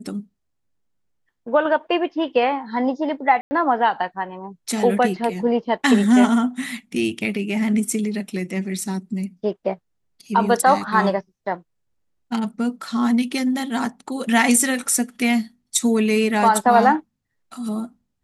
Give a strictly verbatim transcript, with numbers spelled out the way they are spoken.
तुम। गोलगप्पे भी ठीक है, हनी चिली पोटैटो ना मजा आता है खाने में। चलो ऊपर ठीक छत, है। खुली छत के नीचे। हाँ ठीक है ठीक है, हनी चिली रख लेते हैं फिर साथ में। ठीक है। ये भी अब हो बताओ जाएगा। खाने का सिस्टम। अब खाने के अंदर रात को राइस रख सकते हैं, छोले कौन सा राजमा। वाला?